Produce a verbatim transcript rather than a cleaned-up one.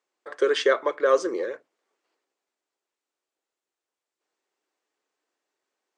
Aktarı şey yapmak lazım ya.